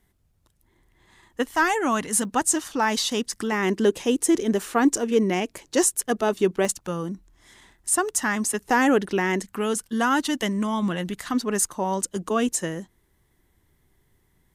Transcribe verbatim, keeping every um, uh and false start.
The thyroid is a butterfly-shaped gland located in the front of your neck, just above your breastbone. Sometimes the thyroid gland grows larger than normal and becomes what is called a goiter.